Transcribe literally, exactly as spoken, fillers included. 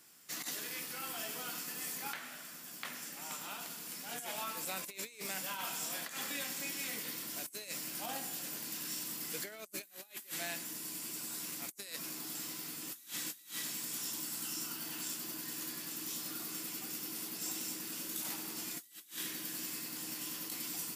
It's on T V, man. That's it. What? The girls are gonna like it, man. That's it.